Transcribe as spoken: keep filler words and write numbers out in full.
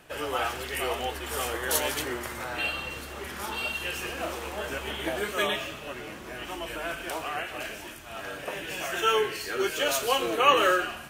We can do a multi-color here, maybe. You did finish? Almost a half gallon. All right. So, with just one color,